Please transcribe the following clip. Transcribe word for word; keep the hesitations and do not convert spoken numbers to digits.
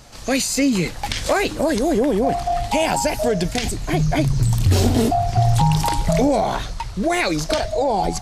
I see you. Oi, oi, oi, oi, oi. How's that for a defensive? Hey, hey. Oh, wow, he's got it. Oh, he's